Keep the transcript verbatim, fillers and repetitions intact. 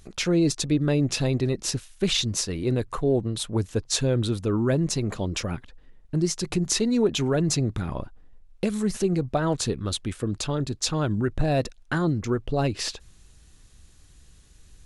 Tree is to be maintained in its efficiency in accordance with the terms of the renting contract and is to continue its renting power. Everything about it must be from time to time repaired and replaced.